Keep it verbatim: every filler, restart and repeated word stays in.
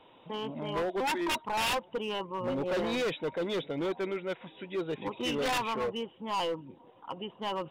могут и... прав требования. Ну, конечно, конечно, но это нужно в суде зафиксировать. Вот я вам объясняю, объясняю вам